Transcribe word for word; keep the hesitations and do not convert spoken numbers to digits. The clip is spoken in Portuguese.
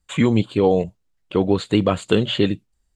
filme que eu, que eu gostei bastante, ele